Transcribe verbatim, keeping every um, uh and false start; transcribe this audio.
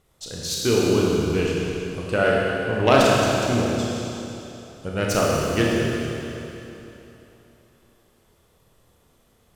and still win the division, okay? Remember, last time it was two wins, and that's how they get there.